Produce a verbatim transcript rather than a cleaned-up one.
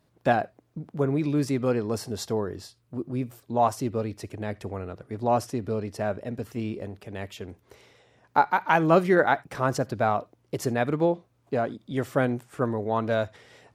that when we lose the ability to listen to stories, we've lost the ability to connect to one another. We've lost the ability to have empathy and connection. I, I love your concept about it's inevitable. Yeah, your friend from Rwanda,